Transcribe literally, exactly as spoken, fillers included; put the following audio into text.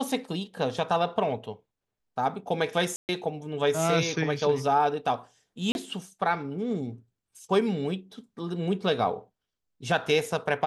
você clica, já tá lá pronto. Sabe? Como é que vai ser, como não vai ah, ser, sim, como é que sim. é usado e tal. E isso, pra mim, foi muito, muito legal. Já ter essa preparação.